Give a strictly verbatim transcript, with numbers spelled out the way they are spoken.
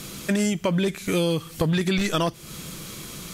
any public, uh, publicly announced